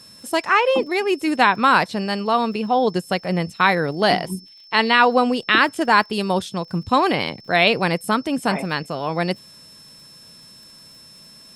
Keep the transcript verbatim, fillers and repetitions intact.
It's like, I didn't really do that much. And then lo and behold, it's like an entire list. Mm-hmm. And now when we add to that the emotional component, right? When it's something sentimental right. or when it's